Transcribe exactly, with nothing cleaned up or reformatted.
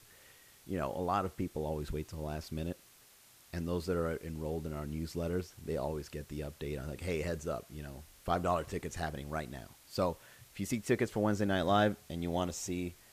you know, a lot of people always wait till the last minute. And those that are enrolled in our newsletters, they always get the update on like, hey, heads up, you know, five dollar tickets happening right now. So if you see tickets for Wednesday Night Live and you want to see